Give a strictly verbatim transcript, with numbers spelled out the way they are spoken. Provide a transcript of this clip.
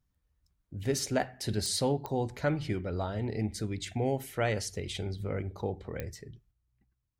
This led to the so-called Kammhuber Line, into which more Freya stations were incorporated.